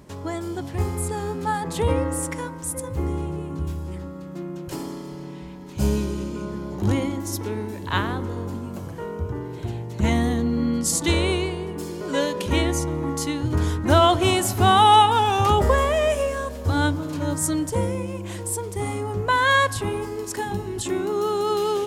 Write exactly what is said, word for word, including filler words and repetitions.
When the prince of my dreams comes to me, he'll whisper I love you and steal a kiss or two. Though he's far away, I'll find my love someday, someday when my dreams come true.